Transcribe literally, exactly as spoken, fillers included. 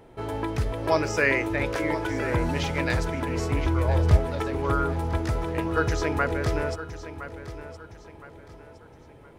I want to say thank you to the Michigan S B D C for all the help that they were in purchasing my business, purchasing my business, purchasing my business, purchasing my business.